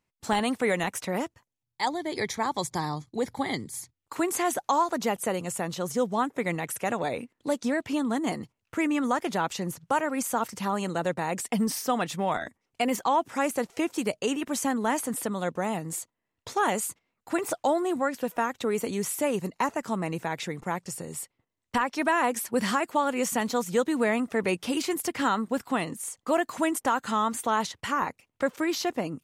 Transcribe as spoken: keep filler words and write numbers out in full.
Planning for your next trip? Elevate your travel style with Quince. Quince has all the jet-setting essentials you'll want for your next getaway, like European linen, premium luggage options, buttery soft Italian leather bags, and so much more. And is all priced at fifty to eighty percent less than similar brands. Plus, Quince only works with factories that use safe and ethical manufacturing practices. Pack your bags with high-quality essentials you'll be wearing for vacations to come with Quince. Go to quince.com slash pack for free shipping